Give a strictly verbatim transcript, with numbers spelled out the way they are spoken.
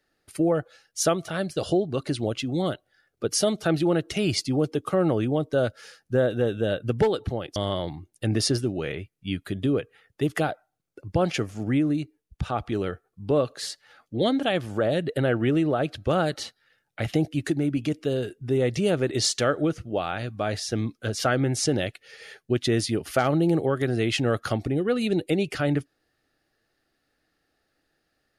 before, sometimes the whole book is what you want. But sometimes you want a taste, you want the kernel, you want the the the the, the bullet points. Um, and this is the way you could do it. They've got a bunch of really popular books. One that I've read and I really liked, but I think you could maybe get the the idea of it, is Start With Why by some, uh, Simon Sinek, which is, you know, founding an organization or a company, or really even any kind of